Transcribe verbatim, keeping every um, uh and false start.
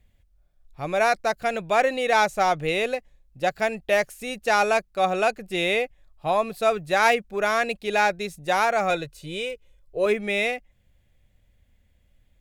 हमरा तखन बड़ निराशा भेल जखन टैक्सी चालक कहलक जे हमसभ जाहि पुरान किला दिस जा रहल छी ओहिमे